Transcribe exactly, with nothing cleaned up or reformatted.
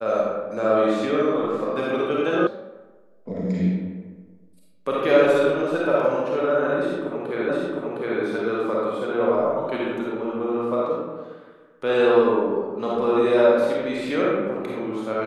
la visión o el, fa- de pronto el de los, porque a veces uno se tapa mucho de la nariz y como que se- el olfato se le baja, aunque yo tengo muy buen olfato, pero no podría sin visión porque me gusta